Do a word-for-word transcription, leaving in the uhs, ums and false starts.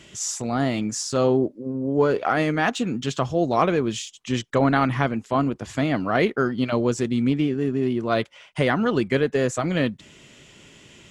slang. So what I imagine just a whole lot of it was just going out and having fun with the fam, right? Or, you know, was it immediately like, hey, I'm really good at this, I'm going to